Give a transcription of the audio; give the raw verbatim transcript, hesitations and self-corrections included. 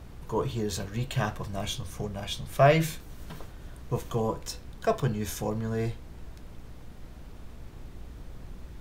got here is a recap of National four, National five. We've got a couple of new formulae.